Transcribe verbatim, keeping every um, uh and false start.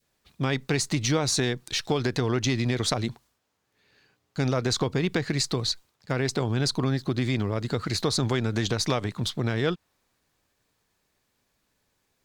mai prestigioase școli de teologie din Ierusalim. Când l-a descoperit pe Hristos, care este omenesc unit cu divinul, adică Hristos în voi nădejdea slavei, cum spunea el,